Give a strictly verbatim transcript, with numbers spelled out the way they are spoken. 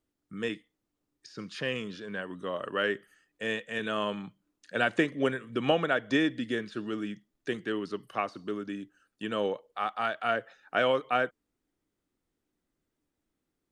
make some change in that regard, right? And and um and I think when it, the moment I did begin to really think there was a possibility, you know, I I I I, I